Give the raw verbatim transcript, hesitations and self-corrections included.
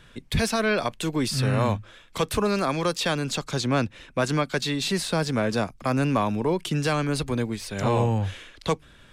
퇴사를 앞두고 있어요. 음. 겉으로는 아무렇지 않은 척하지만 마지막까지 실수하지 말자라는 마음으로 긴장하면서 보내고 있어요. 오. 덕